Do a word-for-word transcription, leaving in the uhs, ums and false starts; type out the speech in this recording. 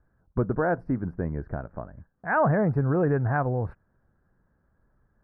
But the Brad Stevens thing is kind of funny. Al Harrington really didn't have a little...